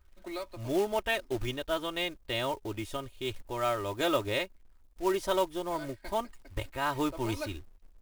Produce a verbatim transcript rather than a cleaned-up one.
মোৰ মতে অভিনেতাজনে তেওঁৰ অডিশ্যন শেষ কৰাৰ লগে লগে পৰিচালকজনৰ মুখখন বেঁকা হৈ পৰিছিল।